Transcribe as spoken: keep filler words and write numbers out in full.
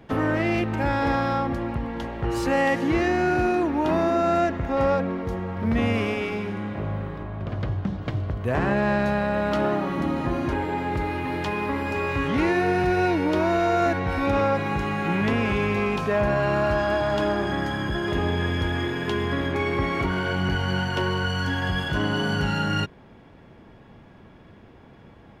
Freetown said you would put me down. You would put me down.